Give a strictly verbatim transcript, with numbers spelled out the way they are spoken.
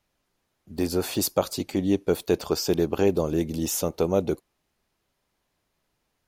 Des offices particuliers peuvent être célébrés dans l'église Saint-Thomas de